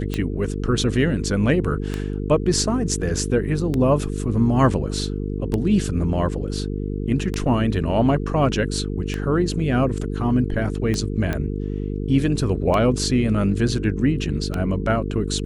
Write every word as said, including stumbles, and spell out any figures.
execute with perseverance and labor. But besides this, there is a love for the marvelous, a belief in the marvelous, intertwined in all my projects, which hurries me out of the common pathways of men, even to the wild sea and unvisited regions I am about to explore.